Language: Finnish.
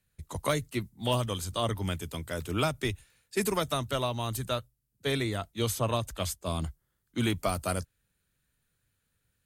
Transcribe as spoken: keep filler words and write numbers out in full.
Kaikki mahdolliset argumentit on käyty läpi. Sitten ruvetaan pelaamaan sitä peliä, jossa ratkaistaan ylipäätään, että